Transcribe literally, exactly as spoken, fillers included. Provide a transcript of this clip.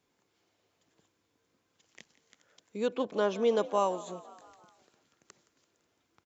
ютуб нажми на паузу